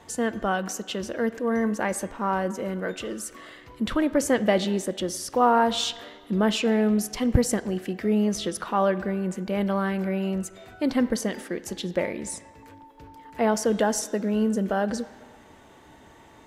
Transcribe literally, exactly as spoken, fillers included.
percent bugs such as earthworms, isopods, and roaches, and twenty percent veggies such as squash and mushrooms, ten percent leafy greens such as collard greens and dandelion greens, and ten percent fruits such as berries. I also dust the greens and bugs